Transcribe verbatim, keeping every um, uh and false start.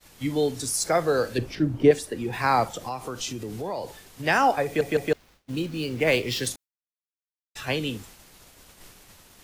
You will discover the true gifts that you have to offer to the world. Now I feel, feel, feel me being gay is just tiny